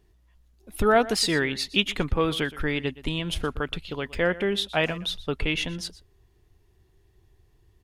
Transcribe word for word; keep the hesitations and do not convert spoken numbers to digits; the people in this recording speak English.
Throughout the series, each composer created themes for particular characters, items, locations,